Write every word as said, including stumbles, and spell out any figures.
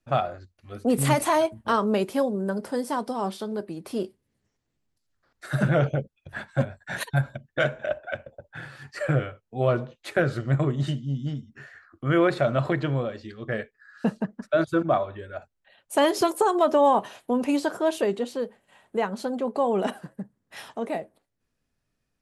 法怎么你猜听起猜啊，每天我们能吞下多少升的鼻涕？这我确实没有意意意，没有想到会这么恶心。OK，三升吧，我觉得。三升这么多，我们平时喝水就是两升就够了。OK，